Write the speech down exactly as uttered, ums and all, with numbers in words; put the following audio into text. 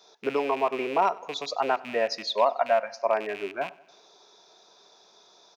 Gedung nomor lima khusus anak beasiswa, ada restorannya juga.